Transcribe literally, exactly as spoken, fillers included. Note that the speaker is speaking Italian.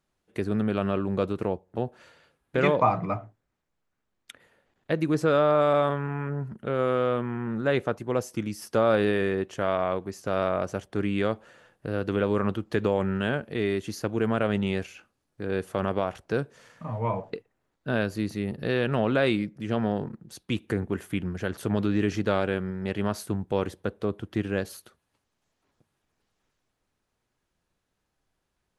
che secondo me l'hanno allungato troppo, Di che però parla? è di questa... mm, ehm, lei fa tipo la stilista e c'ha questa sartoria eh, dove lavorano tutte donne e ci sta pure Mara Venier che fa una parte. Ah, wow. E- Eh sì sì, Eh, no, lei diciamo spicca in quel film, cioè il suo modo di recitare mi è rimasto un po' rispetto a tutto il resto.